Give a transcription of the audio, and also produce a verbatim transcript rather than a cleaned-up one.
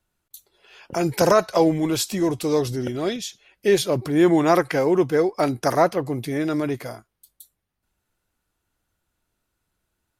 Enterrat a un monestir ortodox d'Illinois, és el primer monarca europeu enterrat al continent americà.